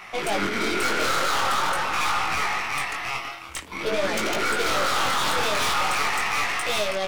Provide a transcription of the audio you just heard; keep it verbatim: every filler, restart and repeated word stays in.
Hey guys. Get in like that. Get in like that. Get in like that.